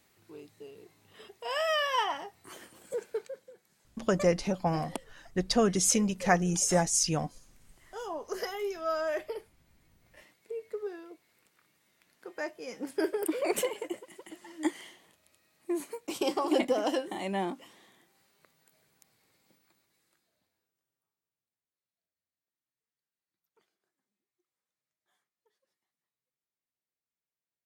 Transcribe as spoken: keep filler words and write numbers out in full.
d'Héron, le taux de syndicalisation. Oh, there you are. Peekaboo. Go back in. Yeah, it does. I know.